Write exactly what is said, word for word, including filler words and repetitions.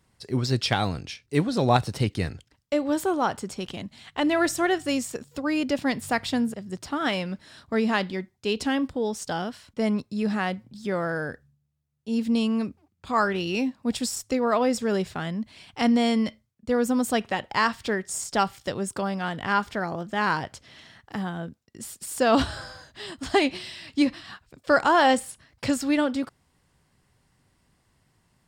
It was a challenge. It was a lot to take in. It was a lot to take in. And there were sort of these three different sections of the time where you had your daytime pool stuff, then you had your evening party, which was, they were always really fun. And then there was almost like that after stuff that was going on after all of that. Uh, so like you, for us, cause we don't do